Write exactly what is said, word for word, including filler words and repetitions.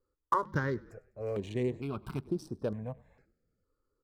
en tête a géré, a traité ces thèmes-là